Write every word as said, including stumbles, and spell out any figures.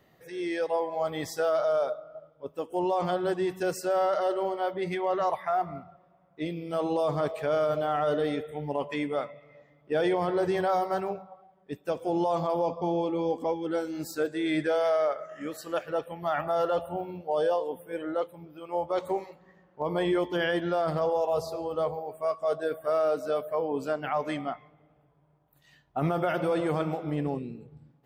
كثيرا ونساء واتقوا الله الذي تساءلون به والأرحام إن الله كان عليكم رقيبا يا أيها الذين آمنوا اتقوا الله وقولوا قولا سديدا يصلح لكم أعمالكم ويغفر لكم ذنوبكم ومن يطع الله ورسوله فقد فاز فوزا عظيما. أما بعد أيها المؤمنون،